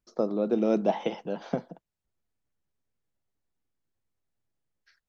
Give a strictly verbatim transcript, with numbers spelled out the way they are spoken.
اصلا الواد اللي هو الدحيح ده.